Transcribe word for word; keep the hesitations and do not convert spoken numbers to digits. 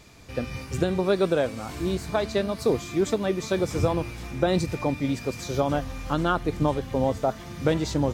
z dębowego drewna. I słuchajcie, no cóż, już od najbliższego sezonu będzie to kąpielisko strzeżone, a na tych nowych pomostach będzie się można